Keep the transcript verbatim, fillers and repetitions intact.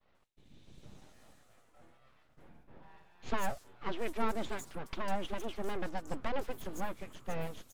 So, as we draw this act to a close, let us remember that the benefits of work experience